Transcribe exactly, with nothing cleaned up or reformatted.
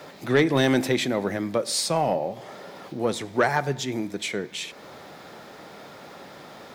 great lamentation over him, but Saul was ravaging the church.